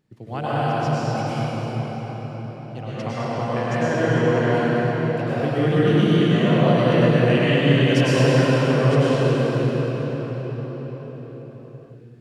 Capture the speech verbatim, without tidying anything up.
People want to, you know, Trump that's there.